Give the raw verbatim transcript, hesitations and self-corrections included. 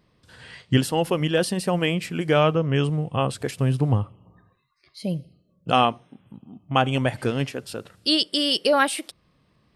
E eles são uma família essencialmente ligada mesmo às questões do mar. Sim. A marinha mercante, etcétera. E, e eu acho que